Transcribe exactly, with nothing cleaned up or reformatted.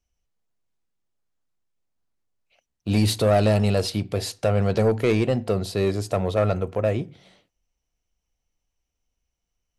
Listo, dale, Daniela, sí, pues también me tengo que ir, entonces estamos hablando por ahí.